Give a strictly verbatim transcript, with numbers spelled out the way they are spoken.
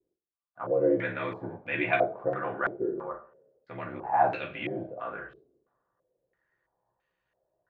I wonder even those who maybe have a criminal record or someone who has abused others.